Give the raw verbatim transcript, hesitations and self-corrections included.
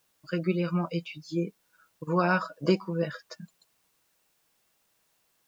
régulièrement étudiées, voire découvertes.